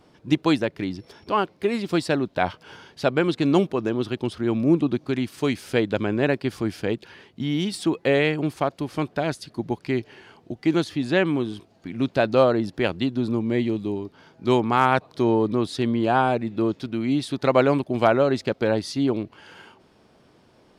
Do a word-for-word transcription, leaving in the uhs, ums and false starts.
depois da crise. Então a crise foi salutar. Sabemos que não podemos reconstruir o mundo do que ele foi feito, da maneira que foi feito, e isso é um fato fantástico, porque o que nós fizemos, lutadores perdidos no meio do, do mato, no semiárido, tudo isso, trabalhando com valores que apareciam